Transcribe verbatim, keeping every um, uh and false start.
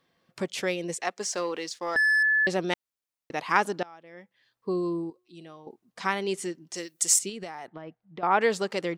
portray in this episode is for there's a man that has a daughter who, you know, kind of needs to, to to see that like daughters look at their